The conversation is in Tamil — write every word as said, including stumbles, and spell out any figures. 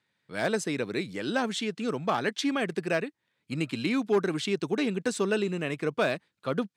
வேலை செய்றவரு எல்லா விஷயத்தையும் ரொம்ப அலட்சியமா எடுத்துக்கிறாரு, இன்னிக்கு லீவ் போடுற விஷயத்த கூட என்கிட்ட சொல்லலைன்னு நினைக்கிறப்ப கடுப்பா